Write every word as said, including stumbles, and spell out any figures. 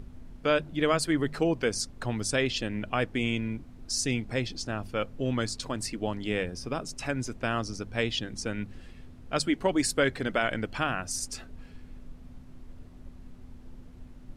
But, you know, as we record this conversation, I've been seeing patients now for almost twenty-one years. So that's tens of thousands of patients. And as we've probably spoken about in the past,